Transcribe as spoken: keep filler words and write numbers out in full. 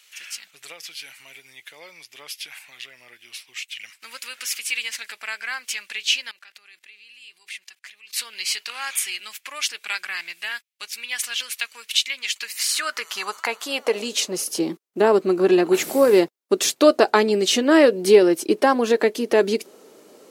Здравствуйте, Марина Николаевна. Здравствуйте, уважаемые радиослушатели. Ну вот вы посвятили несколько программ тем причинам, которые привели, в общем-то, к революционной ситуации. Но в прошлой программе, да, вот у меня сложилось такое впечатление, что все-таки вот какие-то личности, да, вот мы говорили о Гучкове, вот что-то они начинают делать, и там уже какие-то объективные